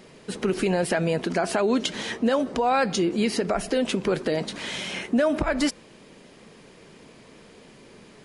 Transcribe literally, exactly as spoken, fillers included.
Para o financiamento da saúde, não pode, isso é bastante importante, não pode